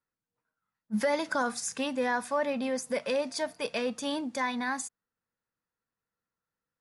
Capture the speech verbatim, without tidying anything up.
Velikovsky therefore reduced the age of the Eighteenth Dynasty.